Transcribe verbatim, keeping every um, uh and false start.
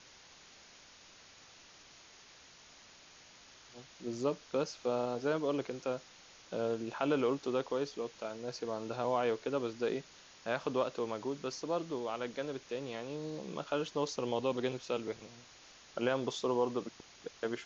بالظبط. بس فزي ما بقولك انت، آه، الحل اللي قلته ده كويس، اللي هو بتاع الناس يبقى عندها وعي وكده، بس ده ايه، هياخد وقت ومجهود. بس برضو على الجانب التاني يعني ما خليش نوصل الموضوع بجانب سلبي، احنا خلينا نبص له برضه بإيجابي